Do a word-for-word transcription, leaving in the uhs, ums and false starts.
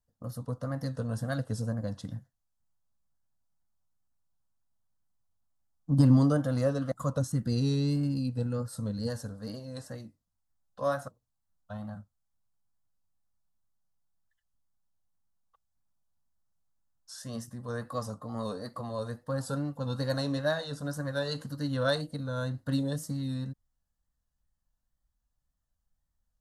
los supuestamente internacionales que se hacen acá en Chile. Y el mundo en realidad del B J C P y de los sommeliers de cerveza y toda esa vaina. Sí, ese tipo de cosas, como, es como después son cuando te ganáis medallas, son esas medallas que tú te lleváis, que las imprimes y